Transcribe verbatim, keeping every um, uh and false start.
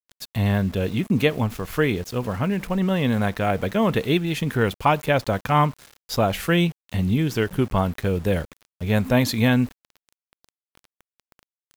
and uh, you can get one for free. It's over one hundred twenty million in that guide by going to aviationcareerspodcast.com slash free and use their coupon code there. Again, thanks again